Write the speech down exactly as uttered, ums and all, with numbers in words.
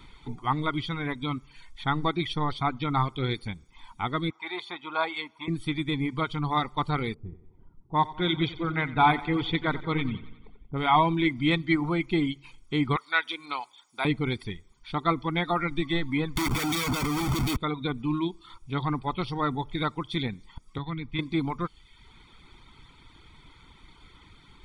বাংলা ভিশনের একজন সাংবাদিক সহ সাতজন আহত হয়েছেন। আগামী তিরিশে জুলাই এই তিন সিটিতে নির্বাচন হওয়ার কথা রয়েছে। ককটেল বিস্ফোরণের দায় কেউ স্বীকার করেনি, তবে আওয়ামী লীগ বিএনপি উভয়কেই এই ঘটনার জন্য দায়ী করেছে। সকাল পৌনে এগারোটার দিকে বিএনপি কেন্দ্রীয় নেতা রুহুল কবির তালুকদার দুলু যখন পথসভায় বক্তৃতা করছিলেন, তখনই তিনটি মোটর